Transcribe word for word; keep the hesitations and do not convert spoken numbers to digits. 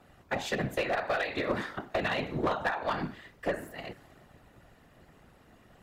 I shouldn't say that, but I do. And I love that one because